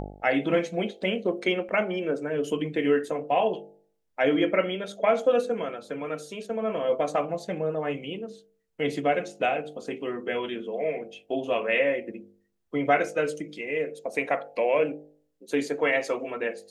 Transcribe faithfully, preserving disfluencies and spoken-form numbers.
Aí, durante muito tempo, eu fiquei indo para Minas, né? Eu sou do interior de São Paulo. Aí eu ia para Minas quase toda semana. Semana sim, semana não. Eu passava uma semana lá em Minas. Conheci várias cidades. Passei por Belo Horizonte, Pouso Alegre. Fui em várias cidades pequenas. Passei em Capitólio. Não sei se você conhece alguma dessas.